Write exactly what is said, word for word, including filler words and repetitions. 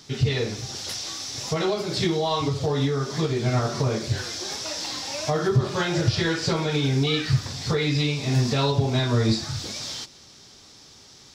Kid. But it wasn't too long before you were included in our clique. Our group of friends have shared so many unique, crazy, and indelible memories.